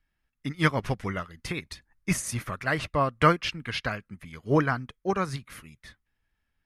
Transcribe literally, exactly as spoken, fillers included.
In ihrer Popularität ist sie vergleichbar deutschen Gestalten wie Roland oder Siegfried.